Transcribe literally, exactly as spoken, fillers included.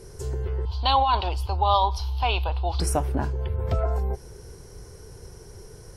No wonder it's the world's favourite water softener.